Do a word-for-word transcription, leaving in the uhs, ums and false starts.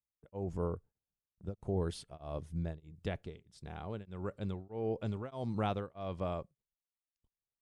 over the course of many decades now, and in the in the role in the realm rather of uh,